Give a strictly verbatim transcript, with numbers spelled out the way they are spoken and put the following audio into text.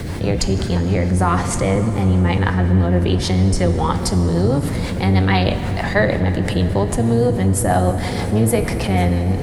You're taking, you're exhausted, and you might not have the motivation to want to move, and it might hurt, it might be painful to move, and so music can